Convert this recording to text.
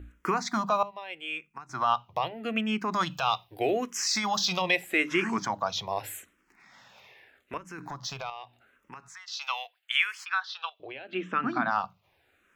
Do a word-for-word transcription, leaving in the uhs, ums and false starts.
詳しく伺う前に、まずは番組に届いた豪津市推しのメッセージご紹介します。はい、まずこちら、松江市の伊予東の親父さんから、はい、